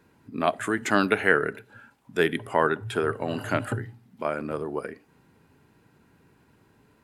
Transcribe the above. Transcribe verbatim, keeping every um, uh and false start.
not to return to Herod, they departed to their own country by another way.